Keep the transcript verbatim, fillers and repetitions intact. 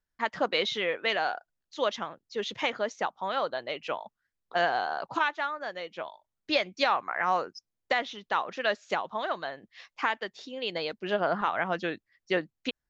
它特别是为了做成就是配合小朋友的那种呃夸张的那种变调嘛，然后但是导致了小朋友们他的听力呢也不是很好，然后就就变